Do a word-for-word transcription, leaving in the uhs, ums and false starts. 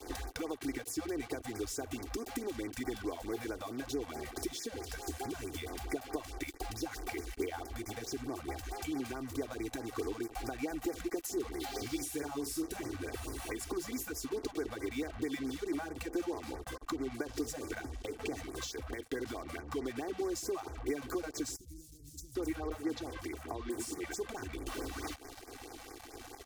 Trova applicazione nei capi indossati in tutti i momenti dell'uomo e della donna giovane. T-shirt, maglie, cappotti, giacche e abiti da cerimonia in un'ampia varietà di colori, varianti applicazioni. Mister House Trend, esclusivista assoluto per vagheria delle migliori marche per uomo come Umberto Zebra e Kanish, e per donna come Nemo S O A, e ancora accessibile Laura Viaggianti, Hollywood Soprani.